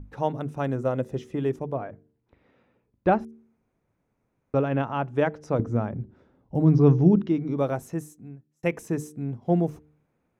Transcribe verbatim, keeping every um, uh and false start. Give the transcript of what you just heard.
kaum an feine Sahne-Fischfilet vorbei. Das soll eine Art Werkzeug sein, um unsere Wut gegenüber Rassisten, Sexisten, Homophoben